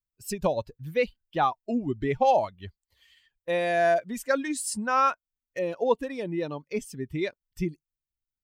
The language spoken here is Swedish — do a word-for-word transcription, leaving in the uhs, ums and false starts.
citat, väcka obehag. Eh, vi ska lyssna eh, återigen genom S V T till